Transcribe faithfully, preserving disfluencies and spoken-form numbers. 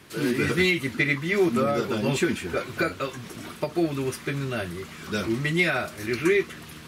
Извините, перебью, да, да, да, да, ничего, ничего. Как, как, по поводу воспоминаний. Да. У меня лежит